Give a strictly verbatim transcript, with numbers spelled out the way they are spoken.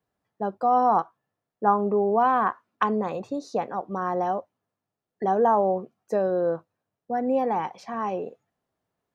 แล้วก็ลองดูว่าอันไหนที่เขียนออกมาแล้ว แล้วเราเจอว่าเนี่ยแหละใช่